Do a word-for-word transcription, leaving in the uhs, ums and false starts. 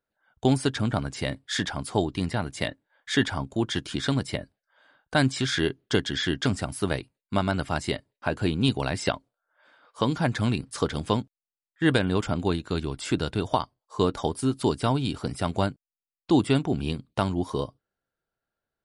公司成长的钱，市场错误定价的钱，市场估值提升的钱。但其实这只是正向思维，慢慢的发现还可以逆过来想。横看成岭侧成峰。日本流传过一个有趣的对话，和投资做交易很相关。杜鹃不明当如何？